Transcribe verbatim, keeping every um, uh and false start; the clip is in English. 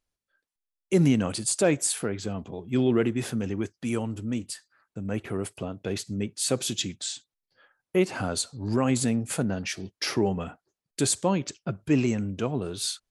In the United States, for example, you'll already be familiar with Beyond Meat, the maker of plant-based meat substitutes. It has rising financial trauma. Despite a billion dollars